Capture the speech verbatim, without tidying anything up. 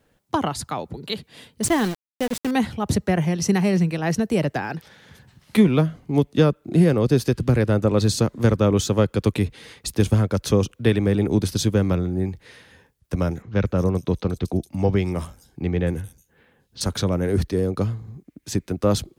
paras kaupunki. Ja sehän tietysti me lapsiperheellisinä helsinkiläisinä tiedetään. Kyllä, mutta ja hienoa tietysti, että pärjätään tällaisissa vertailuissa, vaikka toki sitten jos vähän katsoo Daily Mailin uutista syvemmälle, niin tämän vertailun on tuottanut joku Movinga-niminen saksalainen yhtiö, jonka sitten taas